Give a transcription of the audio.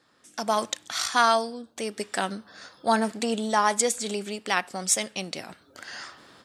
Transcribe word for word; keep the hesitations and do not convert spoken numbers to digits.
about how they become one of the largest delivery platforms in India.